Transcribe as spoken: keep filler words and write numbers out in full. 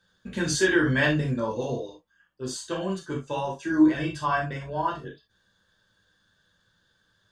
Consider mending the hole. The stones could fall through any time they wanted.